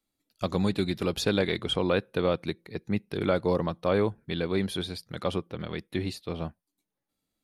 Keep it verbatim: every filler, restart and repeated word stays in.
Aga muidugi tuleb selle käigus olla ettevaatlik, et mitte ülekoormata aju, mille võimsusest me kasutame vaid tühist osa.